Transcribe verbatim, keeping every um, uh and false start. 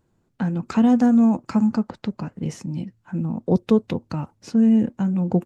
あの、体の感覚とかですね、あの、音とか、そういう、あの、五